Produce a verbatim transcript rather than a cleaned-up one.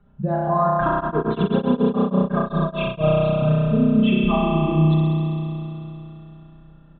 that are cupboards. We don't really talk about cups much, but I think we should probably get into